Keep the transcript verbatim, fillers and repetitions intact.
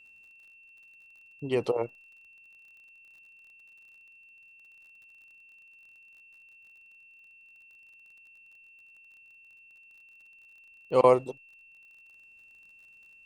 ये तो है। और